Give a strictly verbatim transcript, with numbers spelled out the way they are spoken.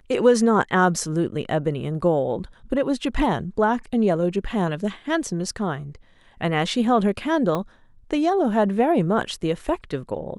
It was not absolutely ebony and gold, but it was Japan, black and yellow Japan of the handsomest kind, and as she held her candle, the yellow had very much the effect of gold.